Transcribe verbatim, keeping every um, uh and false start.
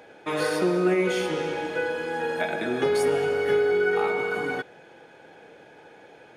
Isolation, and it looks like